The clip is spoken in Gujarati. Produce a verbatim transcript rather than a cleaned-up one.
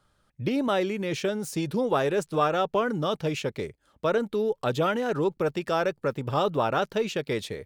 ડિમાયલિનેશન સીધું વાયરસ દ્વારા પણ ન થઈ શકે, પરંતુ અજાણ્યા રોગપ્રતિકારક પ્રતિભાવ દ્વારા થઈ શકે છે.